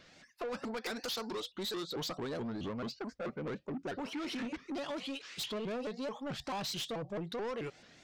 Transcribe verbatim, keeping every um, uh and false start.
Έχουμε κάνει τόσα μπρος-πίσω όσα χρόνια γνωριζόμαστε. Όχι, όχι, όχι, στο λέω γιατί έχουμε φτάσει στο απόλυτο όριο.